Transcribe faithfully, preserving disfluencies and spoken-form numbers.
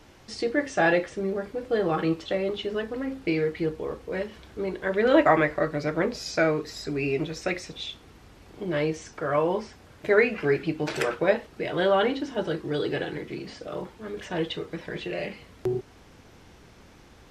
Super excited because I'm mean, working with Leilani today, and she's like one of my favorite people to work with. I mean, I really like all my coworkers. Everyone's so sweet and just like such nice girls. Very great people to work with. But yeah, Leilani just has like really good energy, so I'm excited to work with her today.